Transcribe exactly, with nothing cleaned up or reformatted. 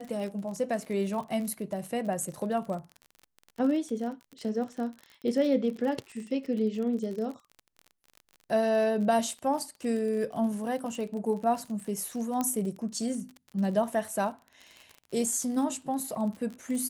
t'es récompensé parce que les gens aiment ce que t'as fait, bah c'est trop bien quoi. Ah oui, c'est ça, j'adore ça. Et toi, il y a des plats que tu fais que les gens, ils adorent? Euh, bah je pense que en vrai quand je suis avec mon copain, ce qu'on fait souvent c'est des cookies. On adore faire ça. Et sinon je pense un peu plus